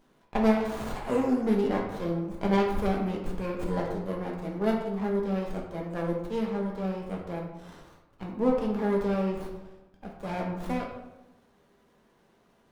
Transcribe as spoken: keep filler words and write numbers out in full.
And there's so many options, and I've certainly experienced a lot of them. I've done working holidays, I've done volunteer holidays, I've done um, walking holidays, I've done so